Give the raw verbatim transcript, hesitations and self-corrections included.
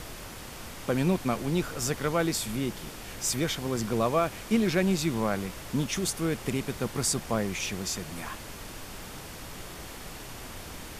Поминутно у них закрывались веки, свешивалась голова, или же они зевали, не чувствуя трепета просыпающегося дня.